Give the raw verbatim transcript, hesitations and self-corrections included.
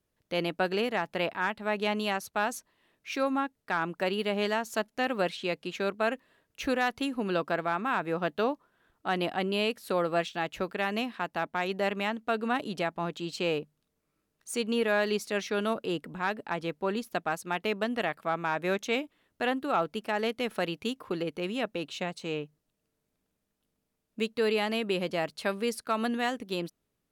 તેને પગલે રાત્રે આઠ વાગ્યાની આસપાસ શોમાં કામ કરી રહેલા સત્તર વર્ષીય કિશોર પર છુરાથી હુમલો કરવામાં આવ્યો હતો અને અન્ય એક સોળ વર્ષના છોકરાને હાથાપાઈ દરમિયાન પગમાં ઈજા પહોંચી છે. સિડની રોયલ ઇસ્ટર શોનો એક ભાગ આજે પોલીસ તપાસ માટે બંધ રાખવામાં આવ્યો છે, પરંતુ આવતીકાલે તે ફરીથી ખુલે તેવી અપેક્ષા છે. વિક્ટોરિયાને બે હજાર છવ્વીસ કોમનવેલ્થ ગેમ્સ